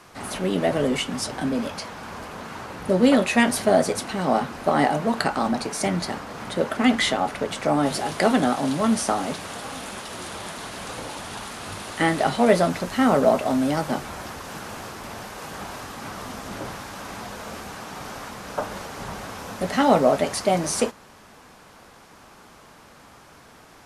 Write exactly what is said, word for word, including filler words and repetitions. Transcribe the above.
three revolutions a minute. The wheel transfers its power via a rocker arm at its centre to a crankshaft which drives a governor on one side and a horizontal power rod on the other. The power rod extends six